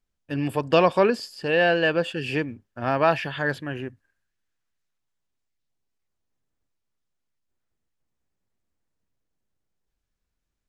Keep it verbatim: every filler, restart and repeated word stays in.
المفضلة خالص هي اللي يا باشا الجيم، انا بعشق حاجة اسمها جيم.